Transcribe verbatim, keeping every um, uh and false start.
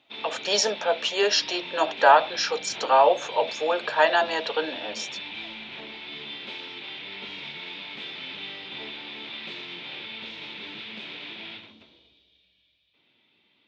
Auf diesem Papier steht noch Datenschutz drauf, obwohl keiner mehr drin ist.